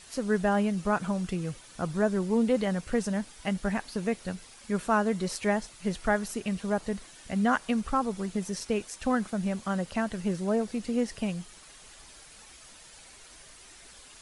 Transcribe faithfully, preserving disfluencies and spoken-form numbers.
The rebellion brought home to you a brother wounded and a prisoner, and perhaps a victim. Your father distressed, his privacy interrupted, and not improbably his estates torn from him on account of his loyalty to his king.